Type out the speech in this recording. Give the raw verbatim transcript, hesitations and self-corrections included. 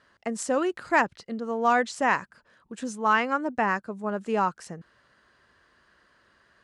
And so he crept into the large sack, which was lying on the back of one of the oxen.